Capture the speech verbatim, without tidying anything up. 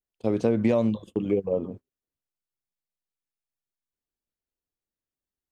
Tabii tabii bir anda fırlıyorlardı.